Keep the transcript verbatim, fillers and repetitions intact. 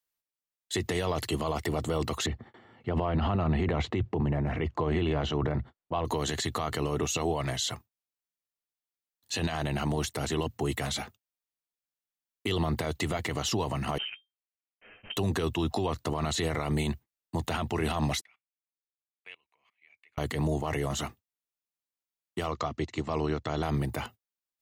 Sitten jalatkin valahtivat veltoksi, ja vain hanan hidas tippuminen rikkoi hiljaisuuden valkoiseksi kaakeloidussa huoneessa. Sen äänen hän muistaisi loppuikänsä. Ilman täytti väkevä suovan haju. Tunkeutui kuvottavana sieraamiin, mutta hän puri hammasta. Pelko jätti kaiken muun varjonsa. Jalkaa pitkin valui jotain lämmintä.